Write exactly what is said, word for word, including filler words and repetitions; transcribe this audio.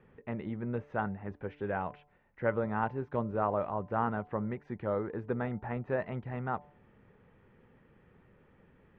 and even the sun has pushed it out. Traveling artist Gonzalo Aldana from Mexico is the main painter and came up